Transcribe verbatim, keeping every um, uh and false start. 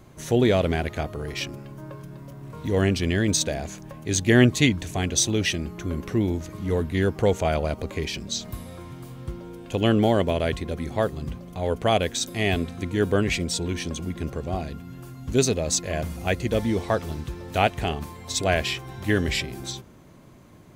Fully automatic operation. Your engineering staff is guaranteed to find a solution to improve your gear profile applications. To learn more about I T W Heartland, our products, and the gear burnishing solutions we can provide, visit us at I T W heartland dot com slash gear machines.